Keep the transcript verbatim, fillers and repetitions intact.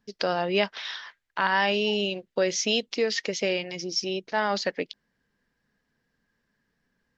si todavía hay pues sitios que se necesita o se requiere